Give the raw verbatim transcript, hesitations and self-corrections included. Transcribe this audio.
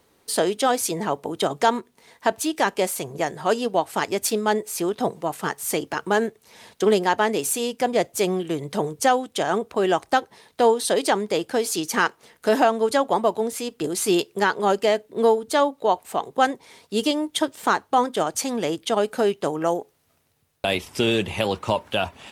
水災善後補助金，合資格嘅成人可以獲發一千蚊，小童獲發四百蚊。總理阿巴尼斯今日正聯同州長佩洛德到水浸地區視察，佢向澳洲廣播公司表示，額外嘅澳洲國防軍已經出發幫助清理災區道路。A third helicopter